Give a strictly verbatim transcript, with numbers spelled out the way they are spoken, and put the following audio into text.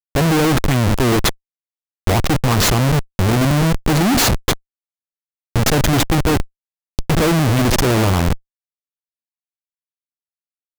Then the old king thought, what if my son really was innocent? And said to his people, if only he was still alive.